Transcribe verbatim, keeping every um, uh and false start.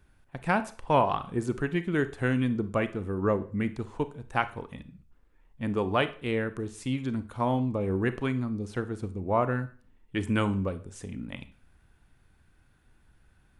A cat's paw is a particular turn in the bight of a rope made to hook a tackle in, and the light air perceived in a calm by a rippling on the surface of the water is known by the same name.